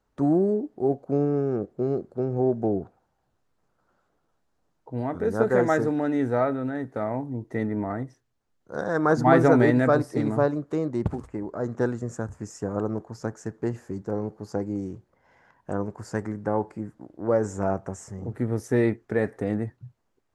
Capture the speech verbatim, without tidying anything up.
Tu ou com, com, com um robô? Com uma Tá pessoa ligado? que é Aí mais você- humanizada, né, e tal, entende mais. É mais Mais ou humanizado, menos, ele né, por vai, ele vai cima. lhe entender, porque a inteligência artificial ela não consegue ser perfeita, ela não consegue, ela não consegue lhe dar o que, o exato, O assim. que você pretende.